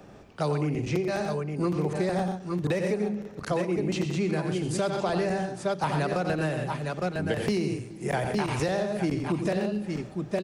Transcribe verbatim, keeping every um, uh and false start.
قوانين تجينا ننظروا فيها، لكن القوانين مش تجينا مش نصادقوا عليها. احنا برلمان، احنا برلمان في يعني احزاب، في كتل، في كتل